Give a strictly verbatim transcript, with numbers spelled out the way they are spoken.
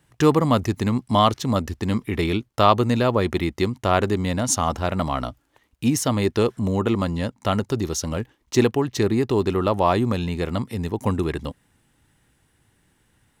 October മധ്യത്തിനും March മധ്യത്തിനും ഇടയിൽ താപനില വൈപരീത്യം താരതമ്യേന സാധാരണമാണ്, ഈ സമയത്ത് മൂടൽമഞ്ഞ്, തണുത്ത ദിവസങ്ങൾ, ചിലപ്പോൾ ചെറിയ തോതിലുള്ള വായുമലിനീകരണം എന്നിവ കൊണ്ടുവരുന്നു.